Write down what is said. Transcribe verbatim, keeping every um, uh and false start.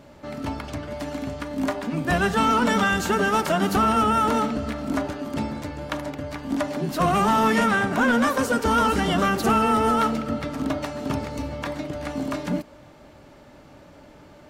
دل جان من شده وطن تو، توی من هر نفس تازه من تو.